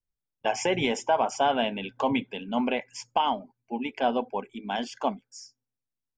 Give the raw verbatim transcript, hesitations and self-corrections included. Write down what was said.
La serie está basada en el cómic del nombre Spawn publicado por Image Comics.